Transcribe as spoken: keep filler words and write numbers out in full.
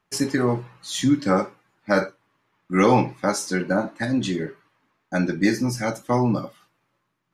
The city of Ceuta had grown faster than Tangier, and the business had fallen off.